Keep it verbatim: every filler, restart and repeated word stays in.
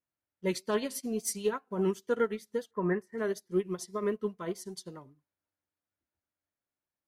La història s'inicia quan uns terroristes comencen a destruir massivament un país sense nom.